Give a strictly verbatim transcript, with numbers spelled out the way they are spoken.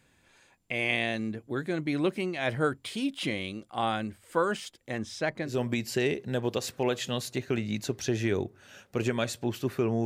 And we're going to be looking at her teaching on first and second. Zombíci nebo ta společnost těch lidí, co přežijou. Protože máš spoustu filmů